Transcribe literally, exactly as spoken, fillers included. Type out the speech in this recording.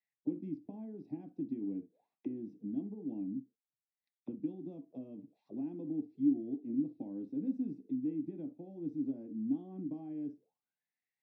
What these fires have to do with is, number one, the buildup of flammable fuel in the forest. And this is, they did a poll, this is a non-biased